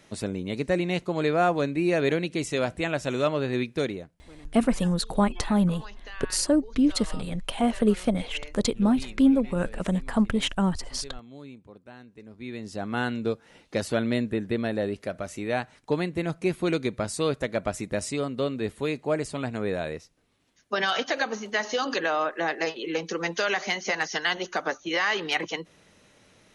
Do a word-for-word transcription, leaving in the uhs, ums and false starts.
En línea. ¿Qué tal, Inés? ¿Cómo le va? Buen día. Verónica y Sebastián, la saludamos desde Victoria. Everything was quite tiny, but so beautifully and carefully finished that it might have been the work of an accomplished artist. Un tema muy importante, nos viven llamando casualmente el tema de la discapacidad. Coméntenos qué fue lo que pasó, esta capacitación, dónde fue, cuáles son las novedades. Bueno, esta capacitación que lo, la, la, la instrumentó la Agencia Nacional de Discapacidad y mi Argentina